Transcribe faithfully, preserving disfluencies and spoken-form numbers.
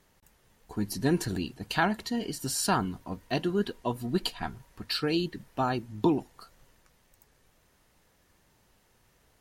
Coincidentally, the character is the son of Edward of Wickham, portrayed by Bulloch.